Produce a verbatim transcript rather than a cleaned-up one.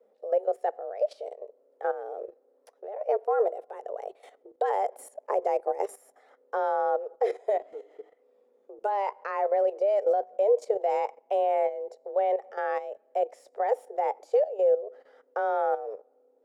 legal separation. Um, very informative, by the way, but I digress. Um, but I really did look into that, and when I expressed that to you, um,